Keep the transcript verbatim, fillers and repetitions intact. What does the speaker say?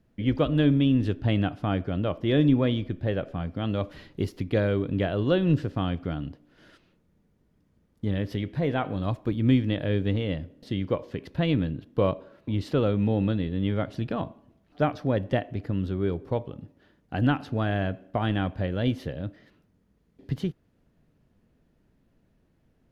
You've got no means of paying that five grand off. The only way you could pay that five grand off is to go and get a loan for five grand. You know, so you pay that one off, but you're moving it over here. So you've got fixed payments, but you still owe more money than you've actually got. That's where debt becomes a real problem. And that's where buy now, pay later, particularly